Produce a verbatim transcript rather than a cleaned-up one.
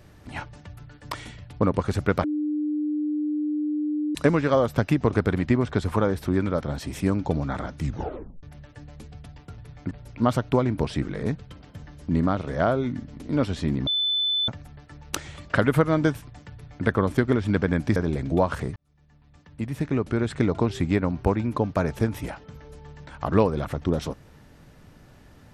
Bueno, pues que se prepare. Hemos llegado hasta aquí porque permitimos que se fuera destruyendo la transición como narrativo. Más actual imposible, ¿eh? Ni más real, y no sé si ni más... Javier Fernández reconoció que los independentistas del lenguaje y dice que lo peor es que lo consiguieron por incomparecencia. Habló de la fractura social.